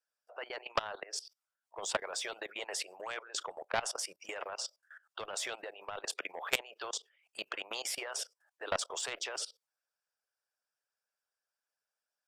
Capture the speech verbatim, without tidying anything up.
y animales, consagración de bienes inmuebles como casas y tierras, donación de animales primogénitos y primicias de las cosechas,